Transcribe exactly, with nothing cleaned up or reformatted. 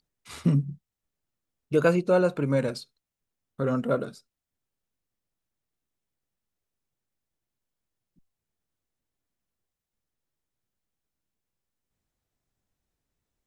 Yo casi todas las primeras fueron raras.